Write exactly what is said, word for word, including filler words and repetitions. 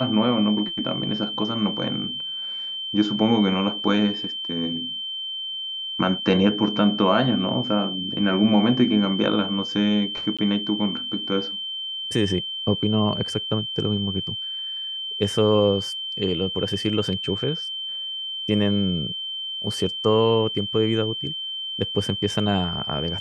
nuevos, ¿no? Porque también esas cosas no pueden, yo supongo que no las puedes, este, mantener por tantos años, ¿no? O sea, en algún momento hay que cambiarlas. No sé qué opinas tú con respecto a eso. Sí, sí, opino exactamente lo mismo que tú. Esos, eh, lo- por así decirlo, los enchufes tienen un cierto tiempo de vida útil, después empiezan a, a desgastar